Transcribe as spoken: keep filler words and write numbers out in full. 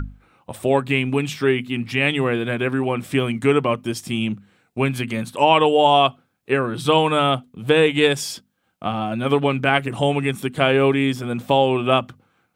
A four-game win streak in January that had everyone feeling good about this team. Wins against Ottawa, Arizona, Vegas, uh, another one back at home against the Coyotes, and then followed it up